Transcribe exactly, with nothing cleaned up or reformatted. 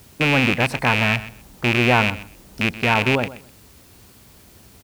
มันวันหยุดราชการนะรู้หรือยังหยุดยาวด้วย